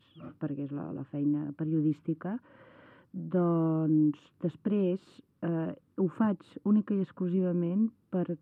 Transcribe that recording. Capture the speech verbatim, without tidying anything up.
perquè és la, la feina periodística, doncs després eh, ho faig única i exclusivament per